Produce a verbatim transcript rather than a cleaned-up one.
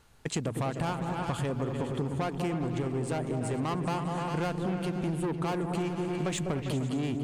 چې د فاټا په خیبر پختونخوا کې مجوزه انضمام به راتلونکي پنځو کالو کې بشپړ کیږي.